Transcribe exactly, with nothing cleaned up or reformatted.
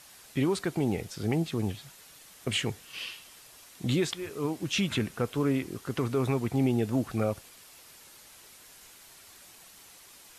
перевозка отменяется, заменить его нельзя. Почему? Если учитель, который, которых должно быть не менее двух на